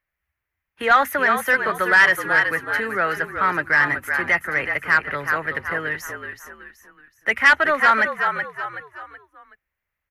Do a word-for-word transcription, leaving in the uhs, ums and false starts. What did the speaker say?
He also encircled the latticework with two rows of pomegranates to decorate the capitals over the pillars. The capitals on the